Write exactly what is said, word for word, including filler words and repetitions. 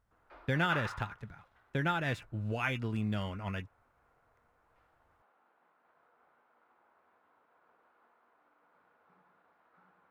They're not as talked about. They're not as widely known on a